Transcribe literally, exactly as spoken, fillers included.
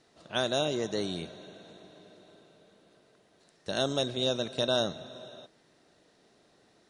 على يديه. تأمل في هذا الكلام.